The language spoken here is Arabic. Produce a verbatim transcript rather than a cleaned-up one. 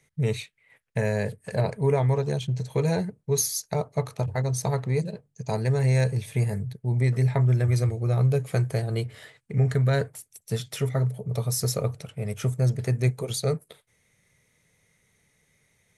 ماشي. آه، أولى عمارة دي عشان تدخلها، بص، أ- أكتر حاجة أنصحك بيها تتعلمها هي الفري هاند، ودي الحمد لله ميزة موجودة عندك. فأنت يعني ممكن بقى ت- ت- تشوف حاجة متخصصة أكتر، يعني تشوف ناس بتدي كورسات.